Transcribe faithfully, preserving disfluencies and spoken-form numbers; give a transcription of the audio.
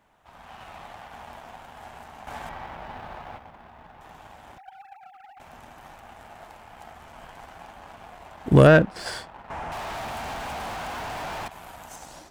Let's